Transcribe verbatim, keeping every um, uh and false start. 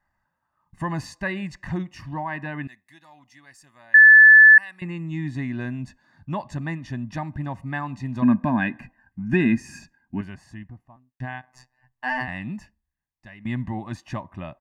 From a stagecoach rider in the good old U S of A, jamming in New Zealand, not to mention jumping off mountains on a bike, this was a super fun chat, and Damien brought us chocolate.